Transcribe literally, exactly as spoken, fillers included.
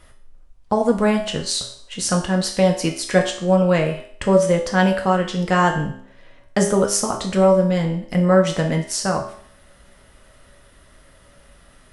All the branches she sometimes fancied stretched one way towards their tiny cottage and garden, as though it sought to draw them in and merge them in itself.